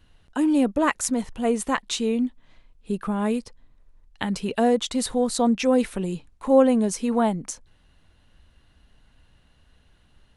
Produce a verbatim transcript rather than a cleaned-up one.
"Only a blacksmith plays that tune," he cried, and he urged his horse on joyfully, calling as he went.